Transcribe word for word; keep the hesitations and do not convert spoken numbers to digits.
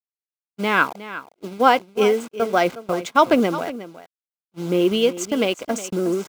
Now, what is the life coach helping them with? Maybe it's to make a smooth